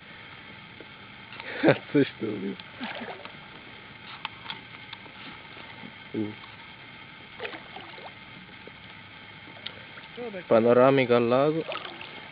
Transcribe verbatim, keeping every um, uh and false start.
Coś tu mówił. Panoramica al lago.